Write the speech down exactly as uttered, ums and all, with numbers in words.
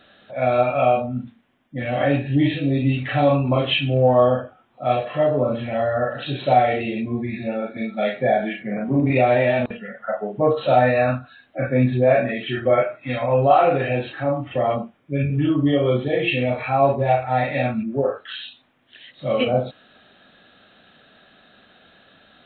uh, um, you know, has recently become much more uh, prevalent in our society in movies and other things like that. There's been a movie I Am, there's been a couple of books I Am, and things of that nature. But, you know, a lot of it has come from the new realization of how that I Am works. So that's